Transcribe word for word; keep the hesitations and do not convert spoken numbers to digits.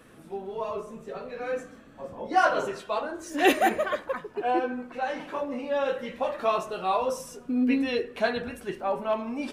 Wo, wo aus sind Sie angereist? Ja, das ist spannend. ähm, gleich kommen hier die Podcaster raus. Bitte keine Blitzlichtaufnahmen, nicht